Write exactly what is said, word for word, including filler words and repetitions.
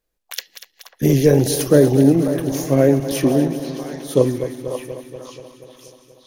Began struggling to fine-tune some